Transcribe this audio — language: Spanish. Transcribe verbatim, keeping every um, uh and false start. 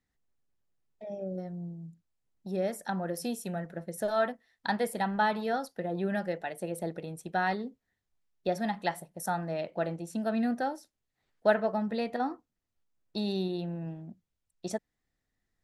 Em, y es amorosísimo el profesor. Antes eran varios, pero hay uno que parece que es el principal. Y hace unas clases que son de cuarenta y cinco minutos, cuerpo completo, y, y ya